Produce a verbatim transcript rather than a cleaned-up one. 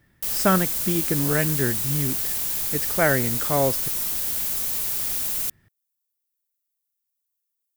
Sonic beacon rendered mute. Its clarion calls to